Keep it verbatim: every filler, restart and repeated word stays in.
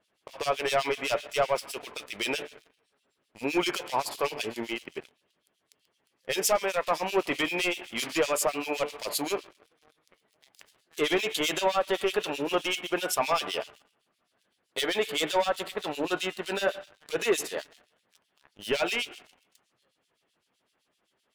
සාදාගෙන යාමේදී අත්‍යවශ්‍ය කොට තිබෙන මූලික පහසුකම් අහිමි වී තිබෙනවා. එනිසා මේ රට හමුව තිබෙන්නේ යුද්ධය අවසන් වූවට පසුව එවැනි ඛේදවාචකයකට මුහුණ දී තිබෙන සමාජයක්, එවැනි ඛේදවාචකයකට මුහුණ දී තිබෙන ප්‍රදේශයක් යලි